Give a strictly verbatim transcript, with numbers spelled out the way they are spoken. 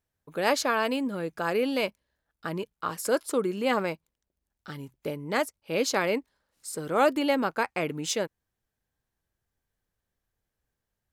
सगळ्या शाळांनी न्हयकारिल्लें आनी आसच सोडिल्ली हावें, आनी तेन्नाच हे शाळेन सरळ दिलें म्हाका यॅडमिशन.